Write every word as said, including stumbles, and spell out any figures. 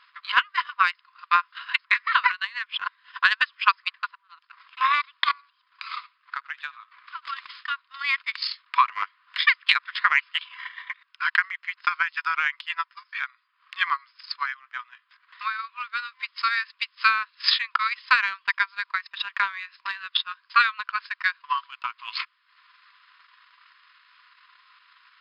Ja lubię hawajską chyba. Hawajska jest dobra, najlepsza. Ale bez przodki, tylko samolotem. Kaprydzioza. Polska, no ja też. Parma. Wszystkie oprócz hawajskiej. Jaka mi pizza wejdzie do ręki, no to wiem. Nie mam swojej ulubionej. Moją ulubioną pizzą jest pizza z szynką i z serem. Taka zwykła i z pieczarkami jest najlepsza. Stawiam na klasykę. Mamy tak to.